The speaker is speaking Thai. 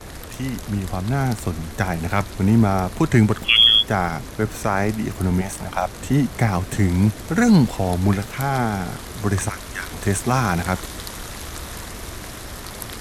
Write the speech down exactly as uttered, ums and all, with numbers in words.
ที่มีความน่าสนใจนะครับวันนี้มาพูดถึงบทจากเว็บไซต์ The Economist นะครับที่กล่าวถึงเรื่องของมูลค่าบริษัทอย่าง Tesla นะครับ